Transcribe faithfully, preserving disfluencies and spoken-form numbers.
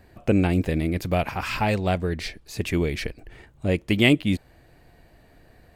the ninth inning. It's about a high leverage situation. Like the Yankees